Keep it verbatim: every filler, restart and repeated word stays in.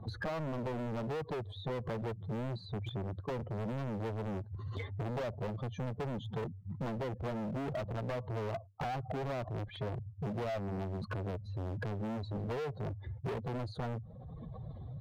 Пускай модель не работает, все пойдет вниз, вообще биткоин повернем, вывернет. Ребята, я вам хочу напомнить, что модель план B отрабатывала аккурат вообще, идеально, можно сказать, каждый месяц до этого. И это у нас с вами